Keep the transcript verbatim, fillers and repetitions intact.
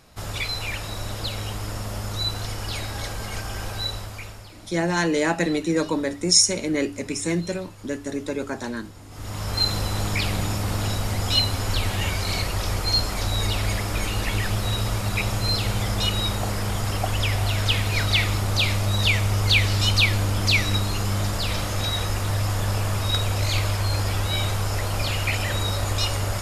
Kiada le ha permitido convertirse en el epicentro del territorio catalán.